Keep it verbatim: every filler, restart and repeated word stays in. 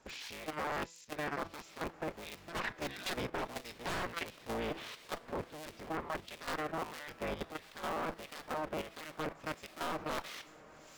riuscire a essere abbastanza intelligibilità monetaria in cui appunto non si può immaginare una moneta ipercaotica dove per qualsiasi cosa